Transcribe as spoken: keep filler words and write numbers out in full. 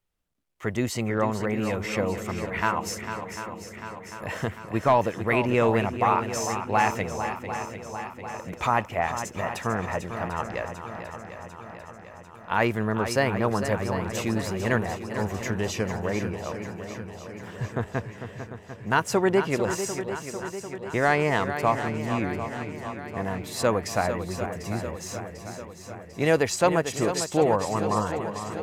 producing your own radio show from your house. We called it radio in a box, laughingly. Podcast, that term hadn't come out yet. I even remember saying no one's ever going to choose the internet over traditional radio. Not so ridiculous. Here I am talking to you, and I'm so excited we get to do this. You know, there's so much to explore online.